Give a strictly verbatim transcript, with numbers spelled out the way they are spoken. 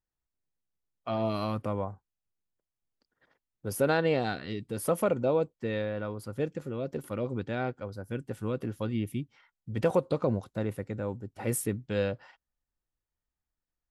اه اه طبعا. بس انا يعني السفر دوت آه، لو سافرت في الوقت الفراغ بتاعك او سافرت في الوقت الفاضي فيه، بتاخد طاقة مختلفة كده وبتحس